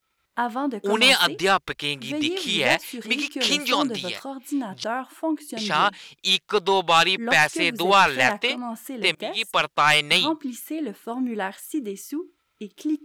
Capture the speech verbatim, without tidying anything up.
Avant de उ'नें commencer, अध्यापकें गी veuillez vous दिक्खियै assurer मिगी que le खिंझ son de औंदी ऐ votre ordinateur fonctionne छा bien. इक दो बारी Lorsque पैसे vous êtes दोआ prêt à लैते commencer ते le मिगी test, परताए नेईं remplissez le formulaire ci-dessous et cliquez